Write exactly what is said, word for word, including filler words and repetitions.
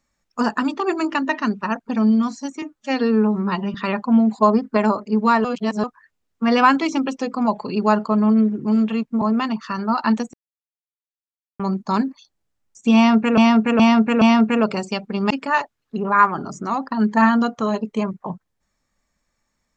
O sea, a mí también me encanta cantar, pero no sé si que lo manejaría como un hobby, pero igual, oye, eso, me levanto y siempre estoy como co- igual con un, un ritmo, voy manejando, antes de un montón, siempre, lo- siempre, lo- siempre, lo- siempre lo que hacía primero y vámonos, ¿no? Cantando todo el tiempo.